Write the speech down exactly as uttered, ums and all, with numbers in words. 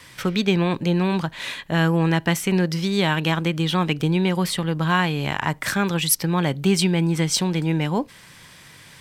phobie des, mon- des nombres, euh, où on a passé notre vie à regarder des gens avec des numéros sur le bras et à, à craindre justement la déshumanisation des numéros.